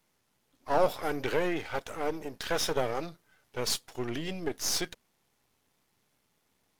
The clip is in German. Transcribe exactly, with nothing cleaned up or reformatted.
Auch Andrei hat ein Interesse daran, dass Pauline mit Sid